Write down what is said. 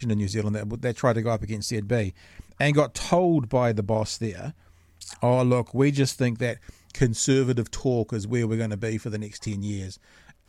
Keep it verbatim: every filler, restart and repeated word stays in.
in New Zealand that they tried to go up against Z B and got told by the boss there, oh, look, we just think that conservative talk is where we're going to be for the next ten years.